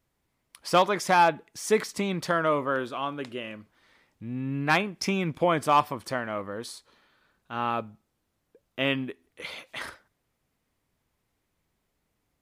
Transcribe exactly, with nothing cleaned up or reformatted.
Celtics had sixteen turnovers on the game, nineteen points off of turnovers. Uh, and